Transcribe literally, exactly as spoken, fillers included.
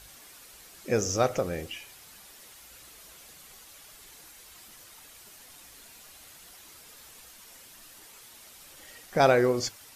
Exatamente. Cara, eu,